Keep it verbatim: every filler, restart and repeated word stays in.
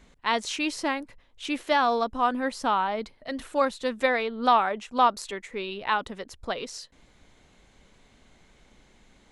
As she sank, she fell upon her side and forced a very large lobster tree out of its place.